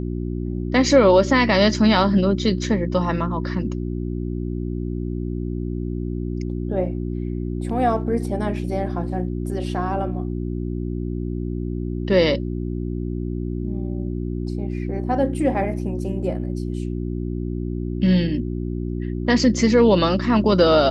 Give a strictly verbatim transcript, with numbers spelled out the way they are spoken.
但是我现在感觉从小很多剧确实都还蛮好看的。对，琼瑶不是前段时间好像自杀了吗？对，嗯，其实她的剧还是挺经典的，其实。嗯，但是其实我们看过的。